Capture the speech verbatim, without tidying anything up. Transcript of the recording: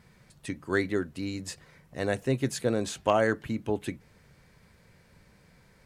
to greater deeds. And I think it's going to inspire people to